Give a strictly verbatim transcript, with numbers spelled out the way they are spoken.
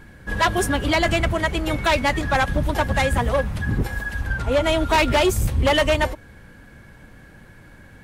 Tapos mag-ilalagay na po natin yung card natin para pupunta po tayo sa loob. Ayan na yung card guys, ilalagay na po.